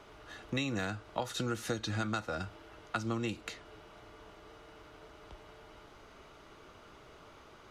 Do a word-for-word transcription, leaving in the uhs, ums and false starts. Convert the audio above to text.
Nina often referred to her mother as Monique.